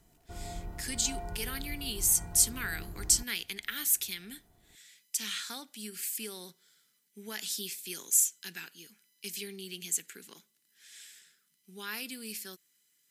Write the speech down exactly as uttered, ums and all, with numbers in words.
Could you get on your knees tomorrow or tonight and ask him to help you feel what he feels about you if you're needing his approval? Why do we feel